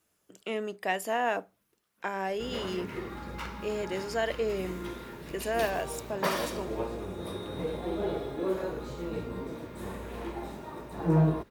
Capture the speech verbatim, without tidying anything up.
En mi casa hay eh, de esos ar- em, de esas palmeras como